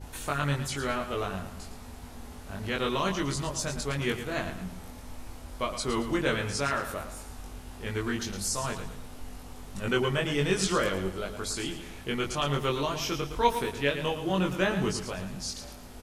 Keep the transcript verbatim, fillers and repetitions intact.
famine throughout the land. And yet Elijah was not sent to any of them, but to a widow in Zarephath, in the region of Sidon. And there were many in Israel with leprosy in the time of Elisha the prophet, yet not one of them was cleansed.